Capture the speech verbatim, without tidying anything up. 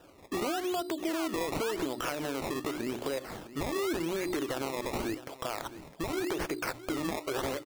いろんなところで商品を買い物するときに、これ、何に見えてるかな、私とか、何として買ってるの、俺